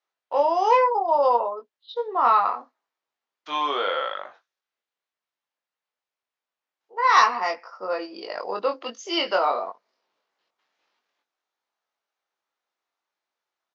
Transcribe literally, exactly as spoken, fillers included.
哦，是吗？对，那还可以，我都不记得了。